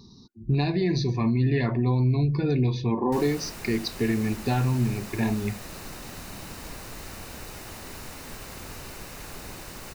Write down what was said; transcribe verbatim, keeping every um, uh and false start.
Nadie en su familia habló nunca de los horrores que experimentaron en Ucrania.